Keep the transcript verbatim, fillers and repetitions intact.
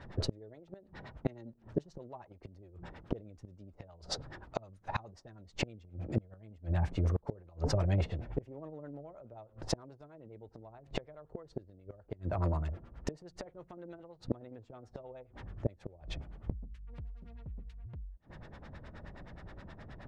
to the arrangement, and there's just a lot you can do getting into the details of how the sound is changing in your arrangement after you've recorded all this automation. If you want to learn more about sound design in Ableton Live, check out our courses in New York and online. This is Techno Fundamentals. My name is John Selway. Thanks for watching.